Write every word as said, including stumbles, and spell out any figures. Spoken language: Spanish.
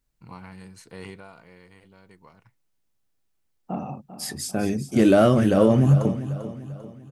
Bueno, es, es ir a, es ir a averiguar. Ah, sí, está bien. Y helado, helado vamos a comer.